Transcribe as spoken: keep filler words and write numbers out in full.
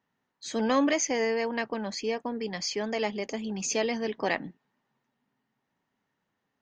Su nombre se debe a una conocida combinación de las letras iniciales del Corán.